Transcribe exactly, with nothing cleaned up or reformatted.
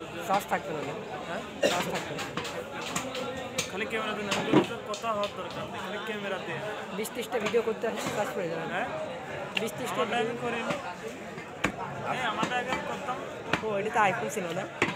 শ্বাস থাকতে হবে, হ্যাঁ শ্বাস থাকতে হবে। খালি ক্যামেরাতে না, কথা হওয়ার দরকার নেই, খালি ক্যামেরাতে বিশ ত্রিশটা ভিডিও করতে আসলে কাজ পড়ে যাবে। হ্যাঁ বিশ ত্রিশটা আগে করিনি, আমি আমাদের আগে করতাম। ও এটা তো আইফোন ছিল না।